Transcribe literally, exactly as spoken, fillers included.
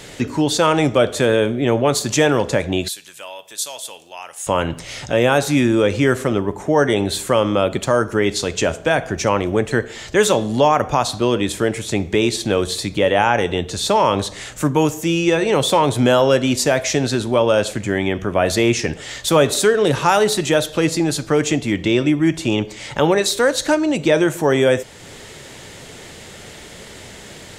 Cool sounding, but uh, you know, once the general techniques are developed, it's also a lot of fun. Uh, as you uh, hear from the recordings from uh, guitar greats like Jeff Beck or Johnny Winter, there's a lot of possibilities for interesting bass notes to get added into songs for both the uh, you know song's melody sections as well as for during improvisation. So I'd certainly highly suggest placing this approach into your daily routine, and when it starts coming together for you, I